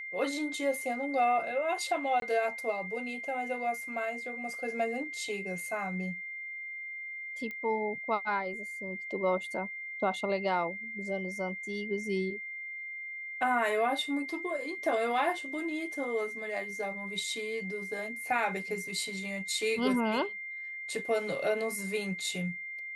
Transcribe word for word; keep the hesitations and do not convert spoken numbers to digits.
Hoje em dia, assim, eu não gosto. Eu acho a moda atual bonita, mas eu gosto mais de algumas coisas mais antigas, sabe? Tipo, quais, assim, que tu gosta, tu acha legal, dos anos antigos e Ah, eu acho muito bo... Então, eu acho bonito as mulheres usavam vestidos antes, sabe? Aqueles vestidinhos antigos, Uhum. assim, tipo ano- anos vinte.